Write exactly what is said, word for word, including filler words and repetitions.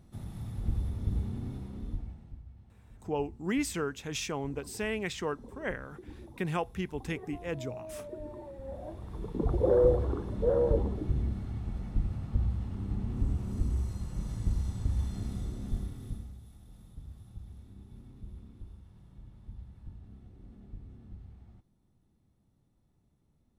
Quote, research has shown that saying a short prayer can help people take the edge off.